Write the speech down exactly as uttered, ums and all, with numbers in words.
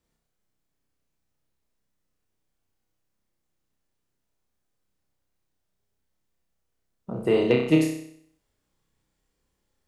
The electric